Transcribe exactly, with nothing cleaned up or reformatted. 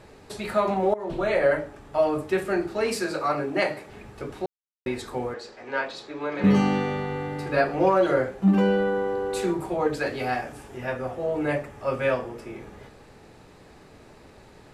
Become more aware of different places on the neck to play these chords and not just be limited to that one or two chords that you have. You have the whole neck available to you.